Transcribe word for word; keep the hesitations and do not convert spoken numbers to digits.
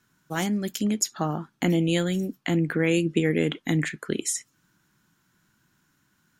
A lion licking its paw, and a kneeling and grey-bearded Androcles.